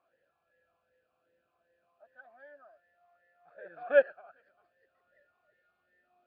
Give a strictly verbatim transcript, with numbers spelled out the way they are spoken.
That's how hammer it.